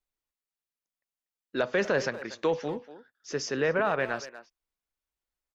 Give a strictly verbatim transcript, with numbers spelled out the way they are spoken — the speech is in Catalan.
La festa de Sant Cristòfol se celebra a Benassal.